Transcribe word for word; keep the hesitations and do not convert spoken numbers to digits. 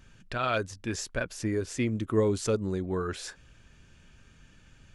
Todd's dyspepsia seemed to grow suddenly worse.